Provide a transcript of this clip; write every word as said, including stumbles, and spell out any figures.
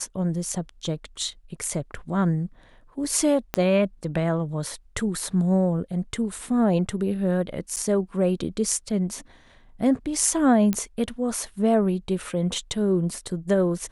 on the subject except one, who said that the bell was too small and too fine to be heard at so great a distance, and besides it was very different tones to those